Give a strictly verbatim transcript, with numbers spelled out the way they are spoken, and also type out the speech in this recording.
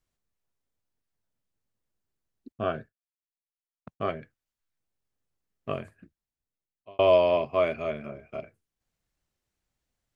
はい。はい。はい。ああ、はいはいはいはい。